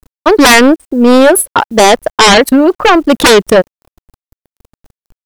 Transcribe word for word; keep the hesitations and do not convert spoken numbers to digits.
Don't learn meals that are too complicated.